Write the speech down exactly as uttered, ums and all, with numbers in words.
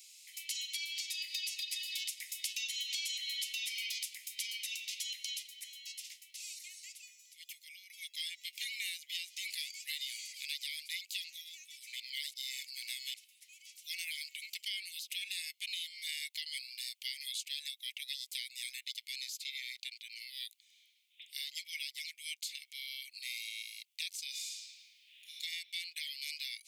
Texas, okay, bend down under.